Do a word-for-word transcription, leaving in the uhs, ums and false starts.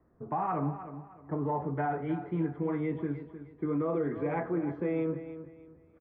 The bottom comes off about eighteen to twenty inches to another exactly the same